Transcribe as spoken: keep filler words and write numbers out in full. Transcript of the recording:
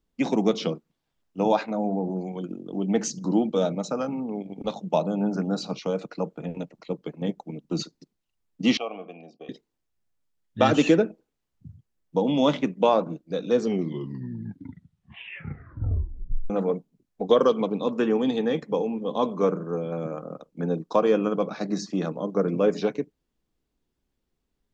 دي خروجات شرم، اللي هو احنا والميكس جروب مثلا، وناخد بعضنا ننزل نسهر شويه في كلاب هنا في كلاب هناك ونتبسط. دي شرم بالنسبه لي. بعد ماشي. كده بقوم واخد بعضي، لا لازم انا بقول مجرد ما بنقضي اليومين هناك بقوم مأجر آه، من القريه اللي انا ببقى حاجز فيها، مأجر اللايف جاكيت